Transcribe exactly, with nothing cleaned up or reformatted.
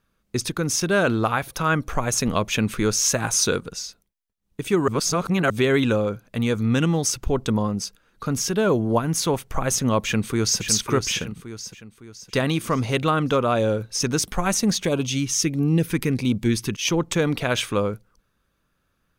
is to consider a lifetime pricing option for your SaaS service. If your revenues are very low and you have minimal support demands, consider a once-off pricing option for your subscription. Danny from Headlime dot i o said this pricing strategy significantly boosted short-term cash flow